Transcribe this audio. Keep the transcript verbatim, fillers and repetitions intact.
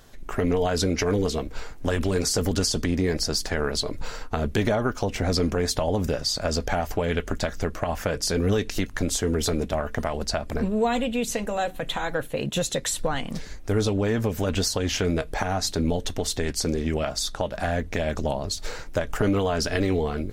criminalizing journalism, labeling civil disobedience as terrorism. Uh, big agriculture has embraced all of this as a pathway to protect their profits and really keep consumers in the dark about what's happening. Why did you single out photography? Just explain. There is a wave of legislation that passed in multiple states in the U S called ag-gag laws that criminalize anyone